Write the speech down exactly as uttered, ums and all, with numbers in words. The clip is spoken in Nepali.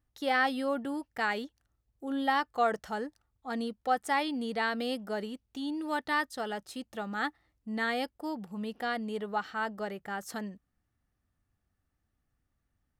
क्यायोडू काई, उल्लाकड्थल अनि पचाई निरामे गरी तिनवटा चलचित्रमा नायकको भूमिका निर्वाह गरेका छन्।